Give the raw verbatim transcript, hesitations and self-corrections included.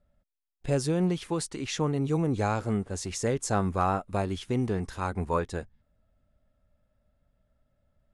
Persönlich wusste ich schon in jungen Jahren, dass ich seltsam war, weil ich Windeln tragen wollte.